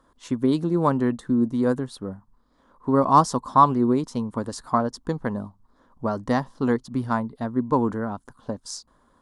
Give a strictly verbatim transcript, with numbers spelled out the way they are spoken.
She vaguely wondered who the others were, who were also calmly waiting for the Scarlet Pimpernel, while death lurked behind every boulder of the cliffs.